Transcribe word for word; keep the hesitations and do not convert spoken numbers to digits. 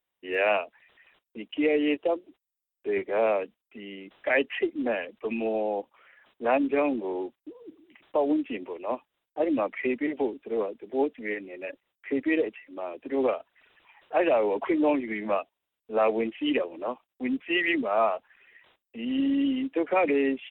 Yeah. The Kia Tam, they got the guide treatment, but more land jungle, Bowen Jimbo, no? I'm a people through the boat in it, people at him through a. I know a queen on you, La Wincida, no? Wincida, the Tokades,